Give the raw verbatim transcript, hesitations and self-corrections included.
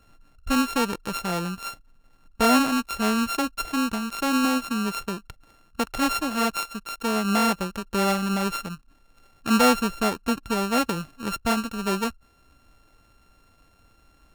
penetrated the silence. Then on a plane so tender, so amazingly sweet, that Castle hearts stood still and marvelled at their own emotion, and those who felt deeply already responded with a yet